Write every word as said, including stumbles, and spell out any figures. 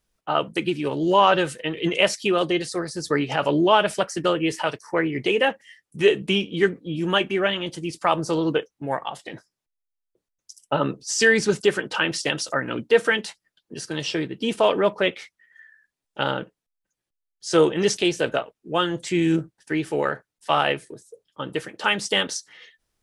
Uh, they give you a lot of, in, in S Q L data sources where you have a lot of flexibility as how to query your data, the, the, you're, you might be running into these problems a little bit more often. Um, series with different timestamps are no different. I'm just going to show you the default real quick. Uh, so in this case, I've got one, two, three, four, five with on different timestamps.